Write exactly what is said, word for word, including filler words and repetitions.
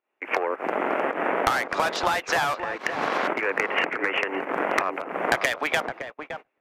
Four. Alright, clutch lights out. You gotta get this information. Um, okay, we got. Okay, we got.